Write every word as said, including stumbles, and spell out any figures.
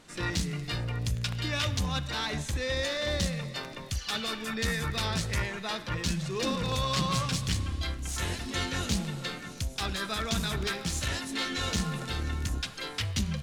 Say, hear what I say. Our love will never ever fail. So set me low. I'll never run away. Set me low.